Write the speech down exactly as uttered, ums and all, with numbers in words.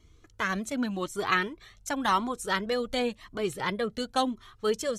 tám trên mười một dự án, trong đó một dự án bê o tê, bảy dự án đầu tư công với chiều